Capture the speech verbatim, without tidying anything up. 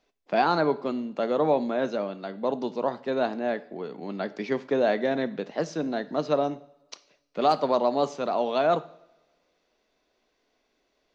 فيعني بتكون تجربة مميزة، وإنك برضو تروح كده هناك و- وإنك تشوف كده أجانب، بتحس إنك مثلا طلعت برا مصر أو غيرت